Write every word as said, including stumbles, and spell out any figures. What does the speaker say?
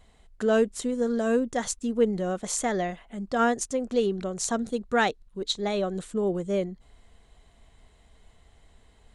glowed through the low, dusty window of a cellar and danced and gleamed on something bright which lay on the floor within.